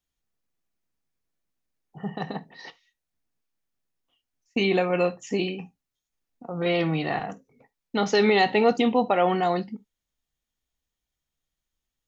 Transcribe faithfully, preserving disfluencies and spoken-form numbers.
Sí, la verdad, sí. A ver, mira. No sé, mira, tengo tiempo para una última.